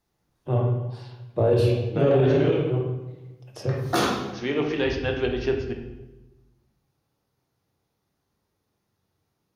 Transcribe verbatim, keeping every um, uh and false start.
Ja, weil ich Naja, es überlege, wäre, ja, erzähl. es wäre vielleicht nett, wenn ich jetzt